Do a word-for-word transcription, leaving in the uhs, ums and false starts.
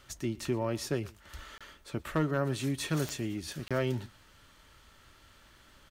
It's D two I C. So programmers utilities, again,